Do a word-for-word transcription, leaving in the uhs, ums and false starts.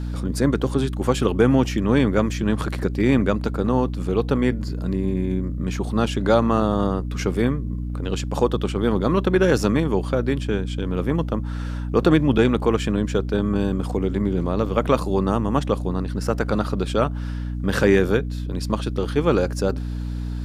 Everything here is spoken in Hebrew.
אנחנו נמצאים בתוך איזושהי תקופה של הרבה מאוד שינויים, גם שינויים חקיקתיים, גם תקנות, ולא תמיד אני משוכנע שגם התושבים, כנראה שפחות התושבים, וגם לא תמיד היזמים ועורכי הדין ש, שמלווים אותם, לא תמיד מודעים לכל השינויים שאתם מחוללים מלמעלה, ורק לאחרונה, ממש לאחרונה, נכנסה תקנה חדשה, מחייבת, אני אשמח שתרחיב עליה קצת,